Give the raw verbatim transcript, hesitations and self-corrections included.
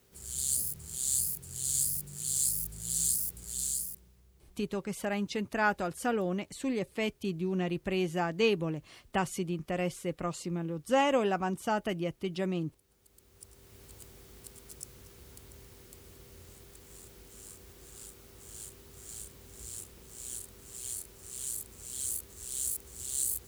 Che sarà incentrato al Salone sugli effetti di una ripresa debole, tassi di interesse prossimi allo zero e l'avanzata di atteggiamenti